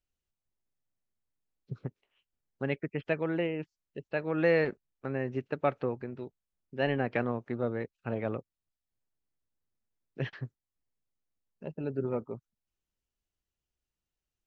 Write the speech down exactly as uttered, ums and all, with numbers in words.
মানে একটু চেষ্টা করলে চেষ্টা করলে মানে জিততে পারতো, কিন্তু জানি না কেন কিভাবে হারে গেল। আসলে দুর্ভাগ্য।